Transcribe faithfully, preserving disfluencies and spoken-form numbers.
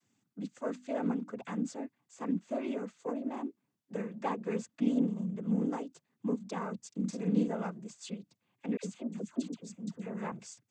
Before Pheromone could answer, some thirty or forty men, their daggers gleaming in the moonlight, moved out into the middle of the street and received the fugitives into their ranks.